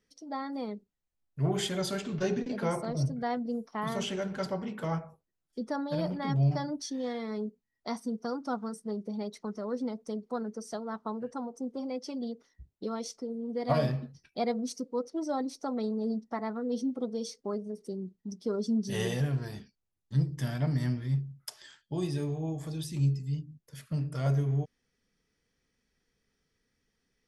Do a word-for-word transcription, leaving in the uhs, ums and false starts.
Estudar, né? Oxe, era só estudar e Era brincar, só pô. estudar e Eu só brincar. chegava em casa pra brincar. E Era também, muito na época, bom. não tinha, assim, tanto avanço da internet quanto é hoje, né? Tem, pô, no teu celular, palma da tua mão, tem internet ali. Eu acho que o mundo era, Ah, é? era visto com outros olhos também, né? A gente parava mesmo pra ver as coisas, assim, do que hoje em dia. Era, velho. Então, era mesmo, vi. Pois eu vou fazer o seguinte, vi. Tá ficando tarde, eu vou